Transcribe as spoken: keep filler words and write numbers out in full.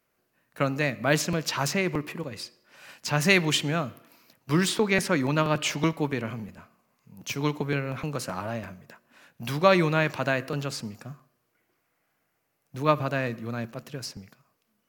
그런데 말씀을 자세히 볼 필요가 있어요. 자세히 보시면 물속에서 요나가 죽을 고비를 합니다. 죽을 고비를 한 것을 알아야 합니다. 누가 요나의 바다에 던졌습니까? 누가 바다에 요나에 빠뜨렸습니까?